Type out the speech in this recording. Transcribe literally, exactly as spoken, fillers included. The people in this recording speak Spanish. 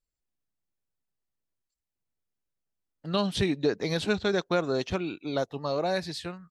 No, sí, de- en eso estoy de acuerdo. De hecho, l- la tomadora de decisión